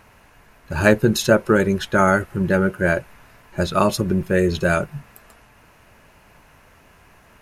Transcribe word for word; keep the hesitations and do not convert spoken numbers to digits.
The hyphen separating star from Democrat has also been phased out.